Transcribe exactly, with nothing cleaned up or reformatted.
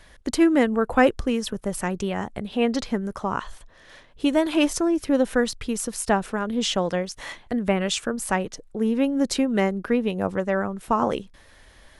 The two men were quite pleased with this idea and handed him the cloth. He then hastily threw the first piece of stuff round his shoulders and vanished from sight, leaving the two men grieving over their own folly.